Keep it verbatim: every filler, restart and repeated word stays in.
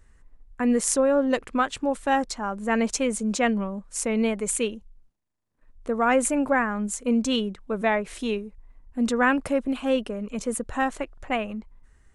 and the soil looked much more fertile than it is in general so near the sea. The rising grounds, indeed, were very few, and around Copenhagen it is a perfect plain,